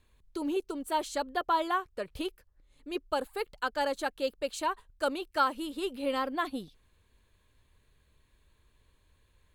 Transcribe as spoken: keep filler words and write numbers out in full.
तुम्ही तुमचा शब्द पाळला तर ठीक, मी पर्फेक्ट आकाराच्या केकपेक्षा कमी काहीही घेणार नाही!